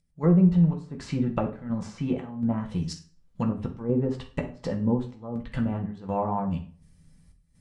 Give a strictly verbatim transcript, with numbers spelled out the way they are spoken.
Worthington was succeeded by Colonel C L Matthews, one of the bravest, best, and most loved commanders of our army.